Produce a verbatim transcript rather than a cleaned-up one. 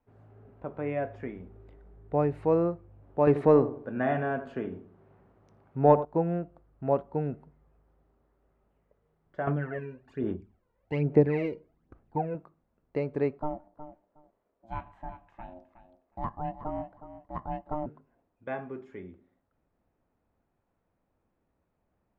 papaya tree, boyful, boyful, banana tree, motkung, motkung, tamarind tree, tengtere, kung, tengtere, kung, bamboo tree.